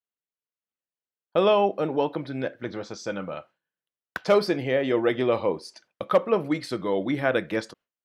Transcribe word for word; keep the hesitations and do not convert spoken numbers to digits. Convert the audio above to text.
Hello and welcome to Netflix versus Cinema. Tosin here, your regular host. A couple of weeks ago, we had a guest